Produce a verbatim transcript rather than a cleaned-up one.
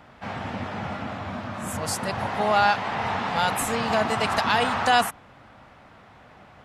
そしてここは松井が出てきた、空いた